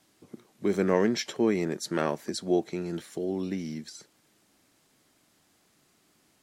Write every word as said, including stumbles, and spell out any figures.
with an orange toy in its mouth is walking in fall leaves.